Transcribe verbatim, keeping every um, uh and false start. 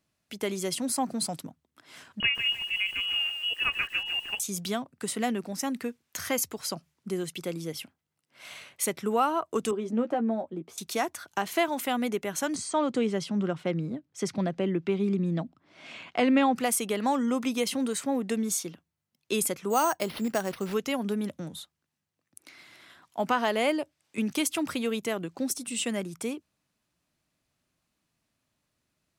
Hospitalisation sans consentement. Je précise bien que cela ne concerne que treize pour cent des hospitalisations. Cette loi autorise notamment les psychiatres à faire enfermer des personnes sans l'autorisation de leur famille. C'est ce qu'on appelle le péril imminent. Elle met en place également l'obligation de soins au domicile. Et cette loi, elle finit par être votée en deux mille onze. En parallèle, une question prioritaire de constitutionnalité